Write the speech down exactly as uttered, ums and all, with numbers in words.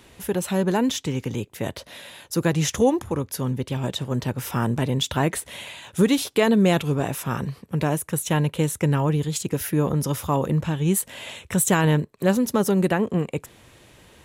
für das halbe Land stillgelegt wird. Sogar die Stromproduktion wird ja heute runtergefahren bei den Streiks. Würde ich gerne mehr darüber erfahren. Und da ist Christiane Käs genau die richtige für unsere Frau in Paris. Christiane, lass uns mal so einen Gedanken